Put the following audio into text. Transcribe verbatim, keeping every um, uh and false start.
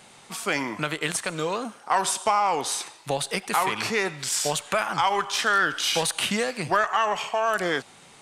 thing. Når vi elsker noget. Our spouse. Vores ægtefælle. Our kids. Vores børn. Our church. Vores kirke. Where our heart is.